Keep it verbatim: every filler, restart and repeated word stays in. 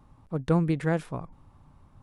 Oh, don't be dreadful.